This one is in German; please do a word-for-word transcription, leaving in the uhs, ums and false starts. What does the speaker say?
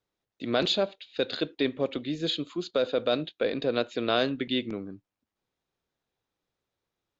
Die Mannschaft vertritt den portugiesischen Fußballverband bei internationalen Begegnungen.